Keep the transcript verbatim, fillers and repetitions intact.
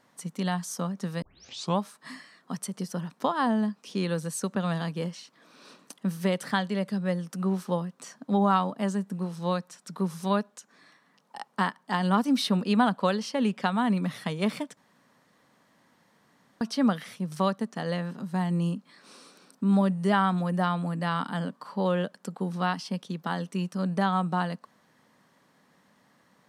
רציתי לעשות, ושרוף, הוצאתי אותו לפועל, כאילו זה סופר מרגש. והתחלתי לקבל תגובות, וואו, איזה תגובות, תגובות, אני לא יודעת אם שומעים על הקול שלי, כמה אני מחייכת, שמרחיבות את הלב, ואני מודה, מודה, מודה על כל תגובה שקיבלתי, תודה רבה לכם.